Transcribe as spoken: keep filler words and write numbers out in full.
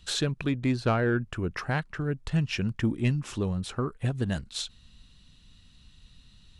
simply desired to attract her attention to influence her evidence.